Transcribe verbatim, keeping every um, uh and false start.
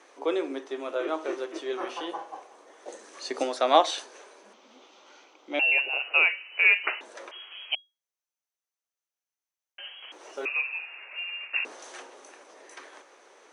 Vous connaissez, vous mettez mode avion, après vous activez le wifi. C'est comment ça marche.